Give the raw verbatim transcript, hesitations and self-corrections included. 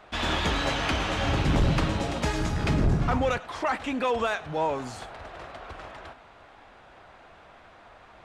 And what a cracking goal that was.